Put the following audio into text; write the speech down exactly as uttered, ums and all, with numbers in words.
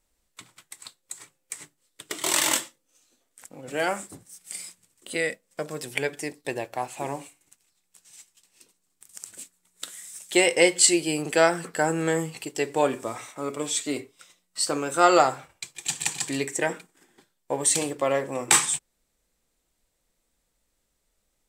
Ωραία. Και από ό,τι βλέπετε πεντακάθαρο. Και έτσι γενικά κάνουμε και τα υπόλοιπα. Αλλά προσοχή, στα μεγάλα πλήκτρα, όπως είναι για παράδειγμα